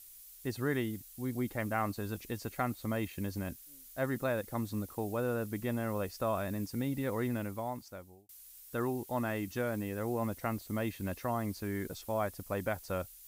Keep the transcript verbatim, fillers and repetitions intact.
it's really, we, we came down to, it's a, it's a transformation, isn't it? Every player that comes on the call, whether they're a beginner or they start at an intermediate or even an advanced level, they're all on a journey, they're all on a transformation. They're trying to aspire to play better